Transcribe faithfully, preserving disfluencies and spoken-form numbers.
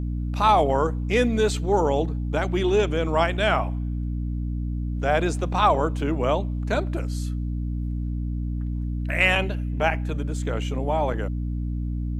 power in this world that we live in right now. That is the power to, well, tempt us. And back to the discussion a while ago.